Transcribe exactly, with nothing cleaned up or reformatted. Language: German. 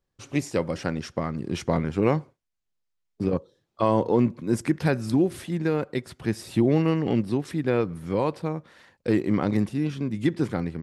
Du sprichst ja wahrscheinlich Spani Spanisch, oder? So. Äh, und es gibt halt so viele Expressionen und so viele Wörter äh, im Argentinischen, die gibt es gar nicht im